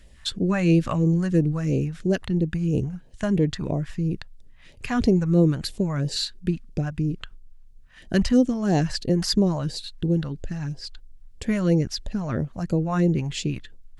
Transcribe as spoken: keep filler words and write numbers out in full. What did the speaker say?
Wave on livid wave leapt into being, thundered to our feet, counting the moments for us, beat by beat, until the last and smallest dwindled past, trailing its pillar like a winding sheet